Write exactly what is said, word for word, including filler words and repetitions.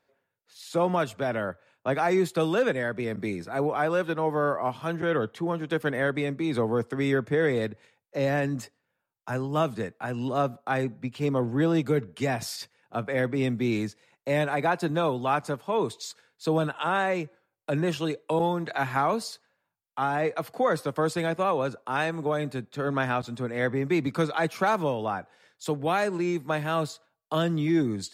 so much better. Like, I used to live in Airbnbs. I, I lived in over one hundred or two hundred different Airbnbs over a three-year period, and I loved it. I loved, I became a really good guest of Airbnbs, and I got to know lots of hosts. So when I initially owned a house, I, of course, the first thing I thought was, I'm going to turn my house into an Airbnb because I travel a lot. So why leave my house unused